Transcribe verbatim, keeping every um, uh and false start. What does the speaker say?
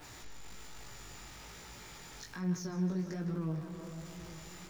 Ансамбль Добро.